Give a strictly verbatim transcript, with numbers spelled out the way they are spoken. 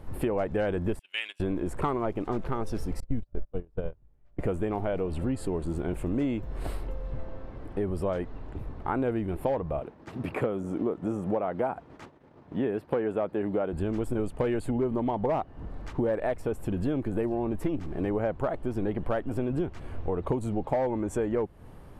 feel like they're at a disadvantage, and it's kind of like an unconscious excuse that players have because they don't have those resources. And for me, it was like I never even thought about it because look, this is what I got. Yeah, there's players out there who got a gym. Listen, there was players who lived on my block who had access to the gym because they were on the team and they would have practice and they could practice in the gym. Or the coaches would call them and say, yo,